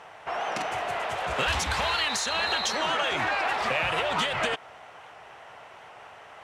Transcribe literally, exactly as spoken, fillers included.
That's caught inside the twenty. And he'll get this.